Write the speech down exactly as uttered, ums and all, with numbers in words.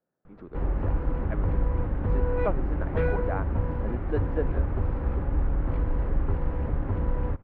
民主的国家，还不是，是到底是哪一个国家才是真正的？